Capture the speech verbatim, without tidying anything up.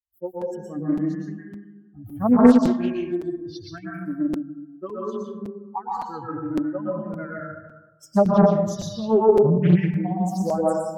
focuses on ministry, on how to be strengthen those who are serving, those who are subject to so many onslaughts